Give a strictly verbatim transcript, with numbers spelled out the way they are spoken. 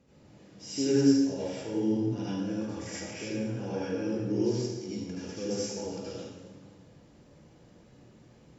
Sales of homes under construction, however, rose in the first quarter.